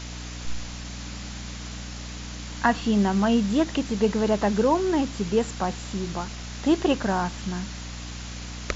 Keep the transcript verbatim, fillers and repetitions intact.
Афина, мои детки тебе говорят огромное тебе спасибо. Ты прекрасна.